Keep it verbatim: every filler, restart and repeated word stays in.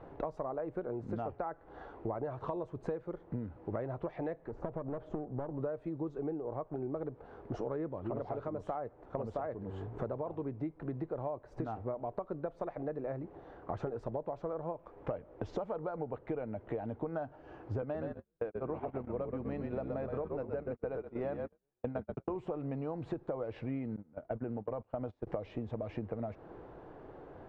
تاثر على اي فرقه، الاستشفاء نعم. بتاعك، وبعدين هتخلص وتسافر، م. وبعدين هتروح هناك. السفر نفسه برضه ده فيه جزء منه ارهاق، من المغرب مش قريبه، المغرب حوالي خمس ساعات خمس ساعات فده برضه بيديك بيديك ارهاق استشفاء. نعم. بعتقد ده في صالح النادي الاهلي عشان اصاباته وعشان ارهاق. طيب السفر بقى مبكرا، انك يعني كنا زمان نروح قبل المباراه بيومين، لما يضربنا الدم ثلاث ايام انك توصل من يوم ستة وعشرين قبل المباراه بخمس ستة وعشرين سبعة وعشرين ثمانية وعشرين